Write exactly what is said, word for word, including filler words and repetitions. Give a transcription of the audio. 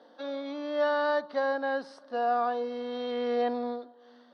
إياك نستعين